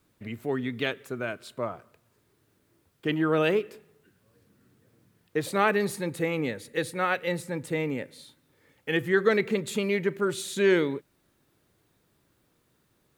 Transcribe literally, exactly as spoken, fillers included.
before you get to that spot. Can you relate? It's not instantaneous. It's not instantaneous. And if you're going to continue to pursue